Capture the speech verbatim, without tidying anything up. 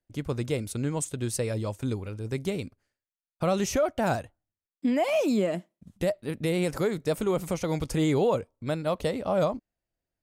på The Game, så nu måste du säga jag förlorade The Game. Har du aldrig kört det här? Nej! Det, det är helt sjukt. Jag förlorade för första gången på tre år. Men okej, okay, ja ja.